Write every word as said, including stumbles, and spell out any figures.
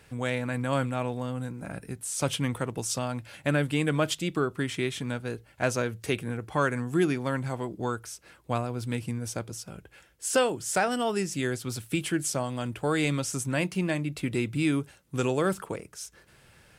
way, and I know I'm not alone in that. It's such an incredible song, and I've gained a much deeper appreciation of it as I've taken it apart and really learned how it works while I was making this episode. So, Silent All These Years was a featured song on Tori Amos's nineteen ninety-two debut, Little Earthquakes.